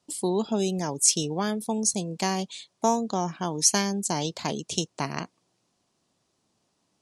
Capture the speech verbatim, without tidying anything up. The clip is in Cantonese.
苦去牛池灣豐盛街幫個後生仔睇跌打